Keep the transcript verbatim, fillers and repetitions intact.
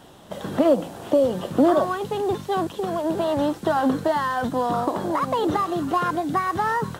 Big, big, little. Oh, I think it's so cute when babies start babble. Oh, baby, babble, babble.